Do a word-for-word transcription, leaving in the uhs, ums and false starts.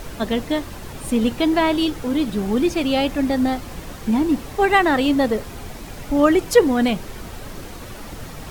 മകൾക്ക് സിലിക്കൺ വാലിയിൽ ഒരു ജോലി ശരിയായിട്ടുണ്ടെന്ന് ഞാൻ ഇപ്പോഴാണ് അറിയുന്നത്. പൊളിച്ചു മോനെ.